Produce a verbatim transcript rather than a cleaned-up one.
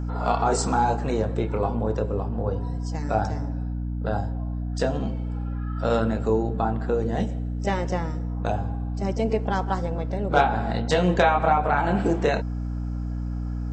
ឲ្យស្មើគ្នាពីប្រឡោះមួយទៅប្រឡោះមួយបាទបាទអញ្ចឹងអឺអ្នកគ្រូបានឃើញហើយចាចាបាទចាអញ្ចឹងគេប្រើប្រាស់យ៉ាងម៉េចទៅលោកបាទអញ្ចឹងការប្រើប្រាស់ហ្នឹងគឺតែ